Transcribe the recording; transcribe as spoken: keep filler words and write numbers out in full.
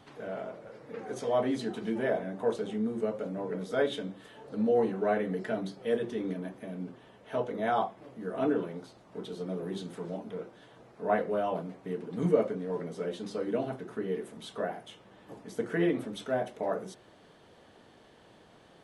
uh, it's a lot easier to do that. And of course, as you move up in an organization, the more your writing becomes editing and, and helping out your underlings, which is another reason for wanting to write well and be able to move up in the organization, so you don't have to create it from scratch. It's the creating from scratch part that's